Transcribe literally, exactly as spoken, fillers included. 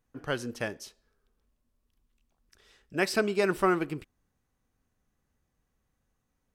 present tense. Next time you get in front of a computer,